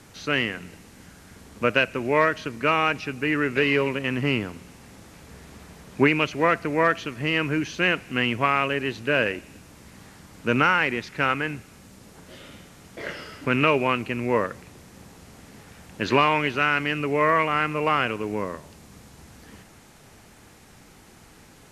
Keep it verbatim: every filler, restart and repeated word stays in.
sinned, but that the works of God should be revealed in him. We must work the works of him who sent me while it is day. The night is coming when no one can work. As long as I'm in the world, I'm the light of the world.